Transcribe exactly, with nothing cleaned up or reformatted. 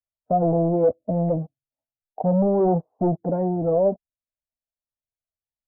falei, é, como eu fui para a Europa,